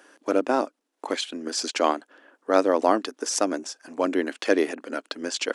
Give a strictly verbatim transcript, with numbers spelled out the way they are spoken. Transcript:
"What about?" questioned Missus John, rather alarmed at this summons, and wondering if Teddy had been up to mischief.